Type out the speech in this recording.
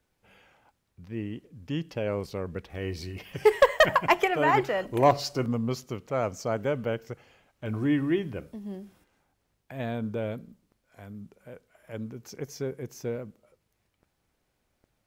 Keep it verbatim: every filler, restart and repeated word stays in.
The details are a bit hazy. I can imagine. Lost in the mist of time. So I go back to, and reread them. Mm-hmm. And uh, and uh, and it's it's a it's a